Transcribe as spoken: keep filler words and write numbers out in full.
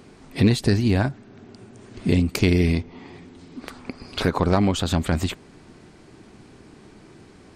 En este día en que recordamos a San Francisco